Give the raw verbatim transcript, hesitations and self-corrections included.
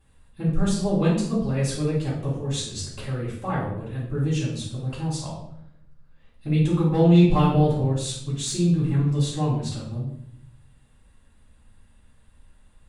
And Percival went to the place where they kept the horses that carried firewood and provisions for the castle. And he took a bony piebald horse, which seemed to him the strongest of them.